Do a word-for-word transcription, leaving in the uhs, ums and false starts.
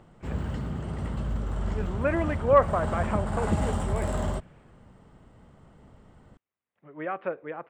He is literally glorified by how well he enjoys it. We ought to we ought